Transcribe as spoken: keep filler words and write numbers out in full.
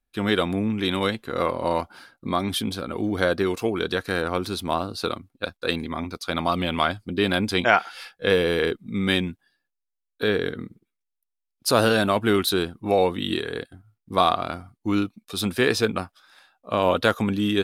kilometer om ugen lige nu, ikke? Og, og mange synes, at uh, her, det er utroligt, at jeg kan holde til så meget, selvom ja, der er egentlig mange, der træner meget mere end mig, men det er en anden ting. Ja. Øh, men øh, så havde jeg en oplevelse, hvor vi øh, var ude på sådan et feriecenter, og der kunne man lige